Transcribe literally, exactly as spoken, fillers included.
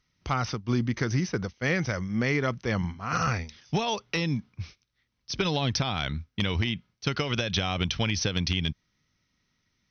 possibly, because he said the fans have made up their minds. Well, and it's been a long time. You know, he took over that job in twenty seventeen and